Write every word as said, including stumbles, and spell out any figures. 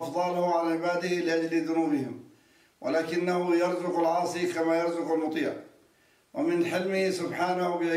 أفضاله على عباده لأجل ذنوبهم، ولكنه يرزق العاصي كما يرزق المطيع. ومن حلمه سبحانه